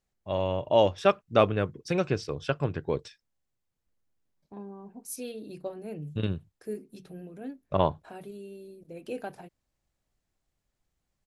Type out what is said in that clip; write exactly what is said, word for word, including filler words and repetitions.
어, 어, 시작, 나 뭐냐, 생각했어. 시작하면 될 것 같아. 어, 혹시 이거는 음, 그 이 동물은 어, 발이 네 개가 달,